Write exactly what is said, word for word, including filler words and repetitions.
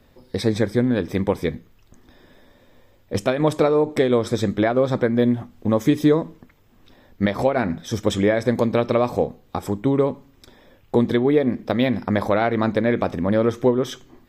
esa inserción en el cien por ciento. Está demostrado que los desempleados aprenden un oficio, mejoran sus posibilidades de encontrar trabajo a futuro, contribuyen también a mejorar y mantener el patrimonio de los pueblos